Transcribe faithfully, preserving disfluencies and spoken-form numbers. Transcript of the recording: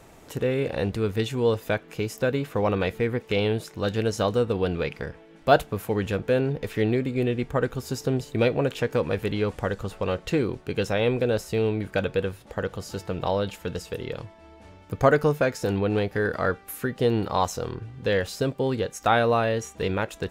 today and do a visual effect case study for one of my favorite games, Legend of Zelda: The Wind Waker. But before we jump in, if you're new to Unity particle systems, you might want to check out my video Particles one oh two, because I am going to assume you've got a bit of particle system knowledge for this video. The particle effects in Wind Waker are freaking awesome. They're simple yet stylized, they match the